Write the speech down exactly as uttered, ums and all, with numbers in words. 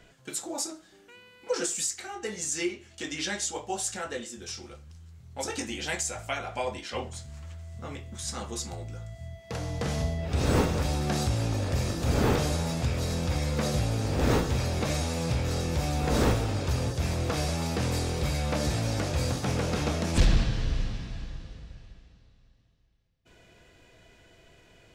Peux-tu croire ça? Moi, je suis scandalisé qu'il y a des gens qui soient pas scandalisés de ce show-là. On dirait qu'il y a des gens qui savent faire la part des choses. Non, mais où s'en va ce monde-là?